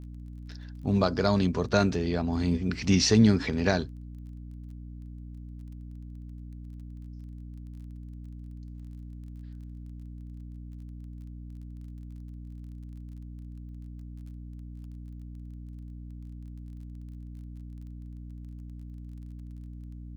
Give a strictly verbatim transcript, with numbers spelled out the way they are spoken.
un background importante, digamos, en diseño en general.